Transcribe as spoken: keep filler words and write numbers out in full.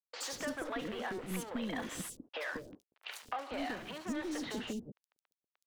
Just doesn't like the unseemliness here. Oh yeah, he's an institution.